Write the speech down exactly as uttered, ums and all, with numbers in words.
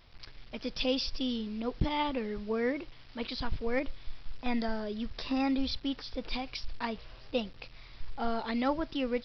It's a tasty notepad or Word, Microsoft Word, and uh, you can do speech to text, I think. Uh, I know what the original